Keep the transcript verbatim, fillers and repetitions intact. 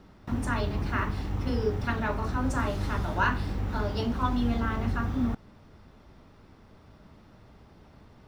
ใจนะคะคือทางเราก็เข้าใจค่ะแต่ว่ายังพอมีเวลานะคะคุณ